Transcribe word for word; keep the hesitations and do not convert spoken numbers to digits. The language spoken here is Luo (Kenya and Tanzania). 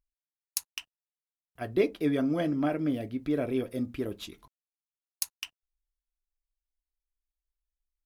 Adek ewi ang'wen mar mia gi piero ariyo en piero ochiko.